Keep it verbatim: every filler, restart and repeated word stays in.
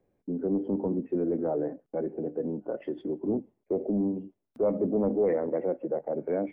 fiindcă nu sunt condițiile legale care să le permită acest lucru. Și oricum, doar de bunăvoie angajații, dacă ar vrea,